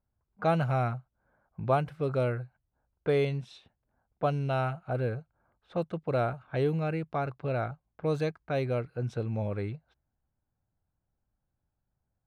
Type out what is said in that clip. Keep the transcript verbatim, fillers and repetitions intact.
कान्हा, बांधवगढ़, पेंच, पन्ना आरो सतपुड़ा हायुंआरि पार्कफोरा project tiger ओनसोल महरै सामलायजायो।